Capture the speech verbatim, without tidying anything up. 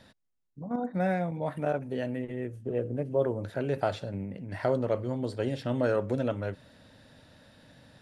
ما احنا ما احنا ب- يعني ب- بنكبر وبنخلف عشان نحاول نربيهم هم صغيرين عشان هم يربونا لما